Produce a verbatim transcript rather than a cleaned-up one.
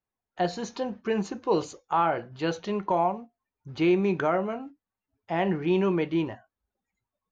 Assistant principals are Justin Cohn, Jamie Garman, and Reno Medina.